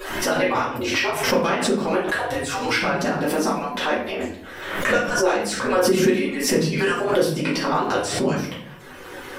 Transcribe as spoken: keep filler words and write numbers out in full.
Seine Beamten, die schaffen, vorbeizukommen, kann der Zoom-Schalter an der Versammlung teilnehmen. Andererseits kümmert sich für die Initiative darum, dass Digital alles läuft.